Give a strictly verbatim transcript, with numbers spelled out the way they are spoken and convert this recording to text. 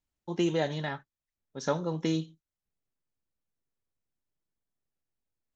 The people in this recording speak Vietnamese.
Công ty bây giờ như nào? Cuộc sống công ty